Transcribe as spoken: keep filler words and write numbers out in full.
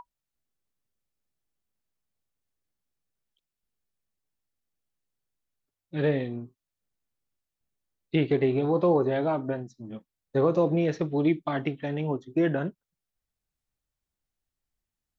अरे ठीक है ठीक है, वो तो हो जाएगा, आप डन समझो। देखो तो अपनी ऐसे पूरी पार्टी प्लानिंग हो चुकी है, डन।